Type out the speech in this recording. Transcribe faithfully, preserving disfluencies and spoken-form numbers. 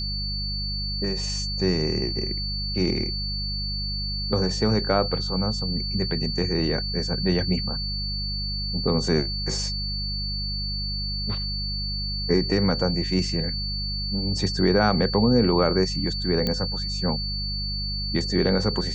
este, que los deseos de cada persona son independientes de ella, de, esa- de ellas mismas. Entonces, qué tema tan difícil. Mm, Si estuviera, me pongo en el lugar de si yo estuviera en esa posición. Yo estuviera en esa posición